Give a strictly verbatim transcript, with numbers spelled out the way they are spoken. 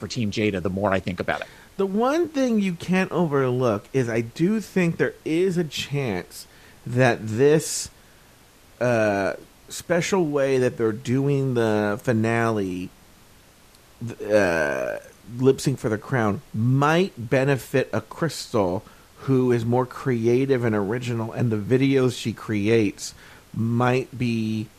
for Team Jada the more I think about it. The one thing you can't overlook is I do think there is a chance that this uh, special way that they're doing the finale uh, lip sync for the crown might benefit a Crystal who is more creative and original, and the videos she creates might be